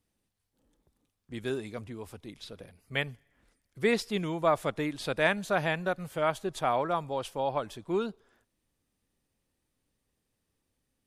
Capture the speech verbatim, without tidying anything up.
Vi ved ikke, om de var fordelt sådan. Men hvis de nu var fordelt sådan, så handler den første tavle om vores forhold til Gud.